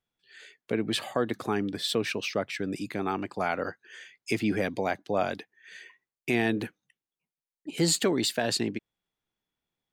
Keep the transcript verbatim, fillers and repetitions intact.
but it was hard to climb the social structure and the economic ladder if you had black blood. And his story is fascinating